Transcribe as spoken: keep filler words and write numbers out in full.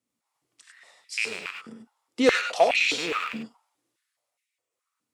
第二，同理心。